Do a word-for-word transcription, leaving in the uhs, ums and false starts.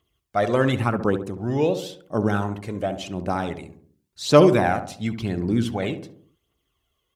by learning how to break the rules around conventional dieting so that you can lose weight,